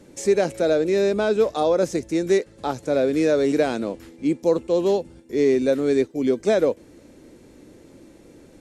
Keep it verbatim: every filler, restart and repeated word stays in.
Era hasta la Avenida de Mayo, ahora se extiende hasta la Avenida Belgrano y por todo eh, la nueve de julio. Claro,